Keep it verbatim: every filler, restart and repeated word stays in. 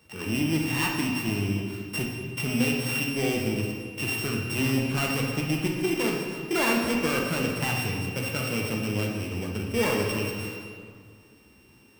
He was happy to, to, to make sequels and to sort of do projects that you could think of, you know, on paper are kind of passions, especially something like the one before, which was